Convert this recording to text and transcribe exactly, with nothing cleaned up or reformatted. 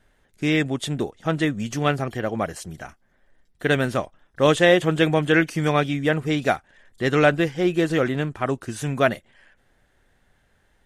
그의 모친도 현재 위중한 상태라고 말했습니다. 그러면서 러시아의 전쟁 범죄를 규명하기 위한 회의가 네덜란드 헤이그에서 열리는 바로 그 순간에